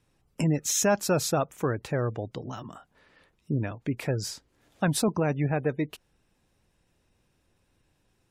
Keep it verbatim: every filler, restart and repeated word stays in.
And it sets us up for a terrible dilemma, you know, because I'm so glad you had that vacation.